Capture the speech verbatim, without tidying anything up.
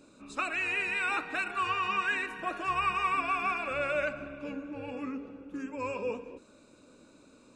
Saria per noi fatale con l'ultimo